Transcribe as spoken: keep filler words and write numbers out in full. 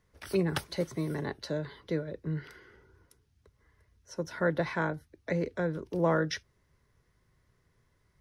you know, it takes me a minute to do it. And so it's hard to have a, a large